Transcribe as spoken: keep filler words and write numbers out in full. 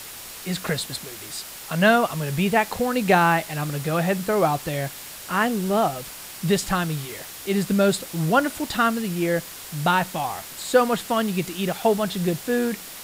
is Christmas movies. I know I'm going to be that corny guy, and I'm going to go ahead and throw out there, I love this time of year. It is the most wonderful time of the year by far. So much fun. You get to eat a whole bunch of good food.